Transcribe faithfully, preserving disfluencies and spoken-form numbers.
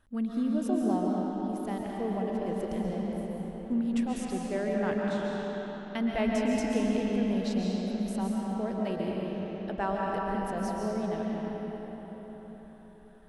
When he was alone, he sent for one of his attendants, whom he trusted very much, and begged him to gain information from some court lady about the Princess Florina.